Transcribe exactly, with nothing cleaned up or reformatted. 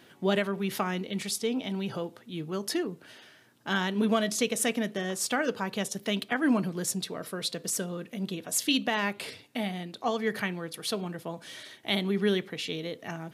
whatever we find interesting, and we hope you will too. Uh, and we wanted to take a second at the start of the podcast to thank everyone who listened to our first episode and gave us feedback, and all of your kind words were so wonderful, and we really appreciate it. Uh,